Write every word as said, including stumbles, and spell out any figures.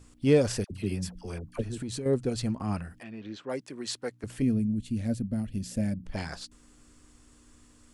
Yes, said Gideon Spilett, but his reserve does him honor, and it is right to respect the feeling which he has about his sad past.